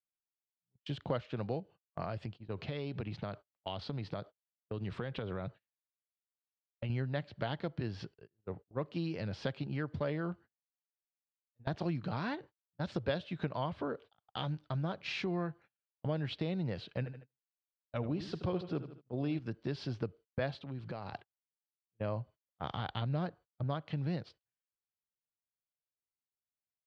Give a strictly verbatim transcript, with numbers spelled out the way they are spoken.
which is questionable. Uh, I think he's okay, but he's not awesome. He's not building your franchise around. And your next backup is the rookie and a second-year player. And that's all you got? That's the best you can offer? I'm I'm not sure I'm understanding this. And are we supposed to believe that this is the best we've got? You know, I, I'm not I'm not convinced.